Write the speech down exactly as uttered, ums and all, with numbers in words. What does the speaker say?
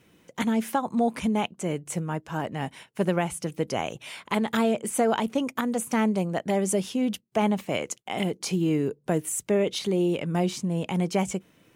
And I felt more connected to my partner for the rest of the day. And I, so I think understanding that there is a huge benefit uh, to you, both spiritually, emotionally, energetically,